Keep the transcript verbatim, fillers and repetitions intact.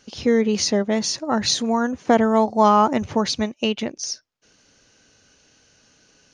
Security Service are sworn federal law enforcement agents.